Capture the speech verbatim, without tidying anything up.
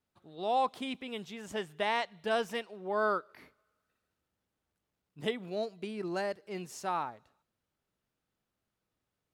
law-keeping, and Jesus says that doesn't work. They won't be let inside.